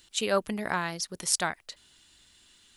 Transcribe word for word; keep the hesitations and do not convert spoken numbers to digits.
She opened her eyes with a start.